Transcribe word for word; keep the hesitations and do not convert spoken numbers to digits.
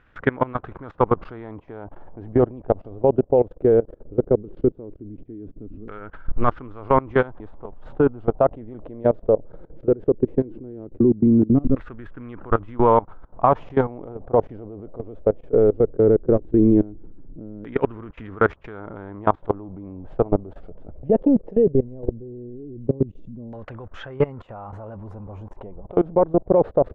o natychmiastowe przejęcie zbiornika przez Wody Polskie. Rzeka Bystrzyca oczywiście jest też w naszym zarządzie. Jest to wstyd, że takie wielkie miasto czterystotysięczne jak Lubin nadal sobie z tym nie poradziło, a się prosi, żeby wykorzystać rzekę rekreacyjnie i odwrócić wreszcie miasto Lubin w stronę Bystrzycy. W jakim trybie miałoby dojść do tego przejęcia Zalewu Zębożyckiego? To jest bardzo prosta